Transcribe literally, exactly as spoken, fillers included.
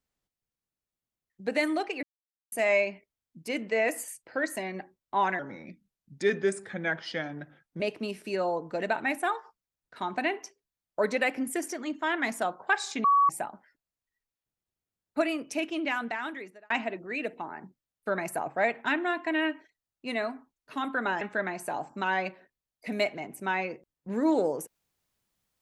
But then look at your say, did this person honor me? Did this connection make me feel good about myself, confident? Or did I consistently find myself questioning myself, putting, taking down boundaries that I had agreed upon for myself, right? I'm not gonna, you know, compromise for myself, my commitments, my rules.